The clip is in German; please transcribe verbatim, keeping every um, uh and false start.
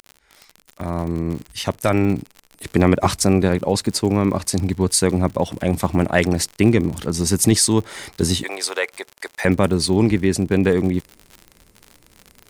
Ähm, ich habe dann, ich bin dann mit achtzehn direkt ausgezogen am achtzehnten Geburtstag und habe auch einfach mein eigenes Ding gemacht. Also es ist jetzt nicht so, dass ich irgendwie so der gepamperte Sohn gewesen bin, der irgendwie